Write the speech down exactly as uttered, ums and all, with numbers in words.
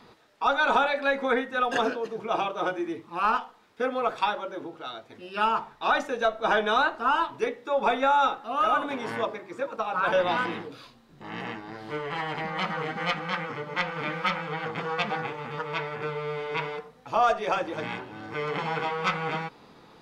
अगर हर एक लाई कोई तेरा मन तो दुखला हार दा दीदी हां फिर मोला खाए बदे भूख लागत है या आज से जब कहे ना देख तो भैया कान में निसवा फिर किसे बता रहे वासी हां जी हां जी हां जी